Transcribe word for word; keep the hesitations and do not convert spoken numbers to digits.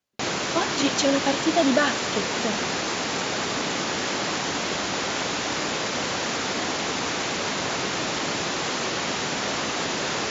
Oggi c'è una partita di basket.